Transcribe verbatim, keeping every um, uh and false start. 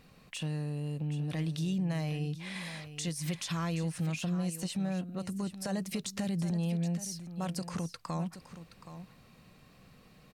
czy religijnej, czy zwyczajów, no, że my jesteśmy, bo to były zaledwie cztery dni, więc bardzo krótko.